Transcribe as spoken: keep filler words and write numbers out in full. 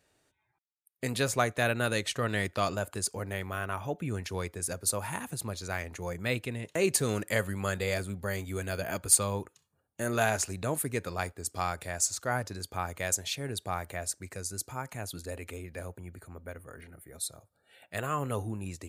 And just like that, another extraordinary thought left this ordinary mind. I hope you enjoyed this episode half as much as I enjoyed making it. Stay tuned every Monday as we bring you another episode. And lastly, don't forget to like this podcast, subscribe to this podcast, and share this podcast, because this podcast was dedicated to helping you become a better version of yourself. And I don't know who needs to